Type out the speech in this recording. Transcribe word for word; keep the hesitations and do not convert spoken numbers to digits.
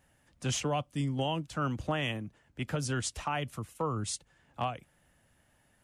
disrupt the long-term plan because they're tied for first. Uh,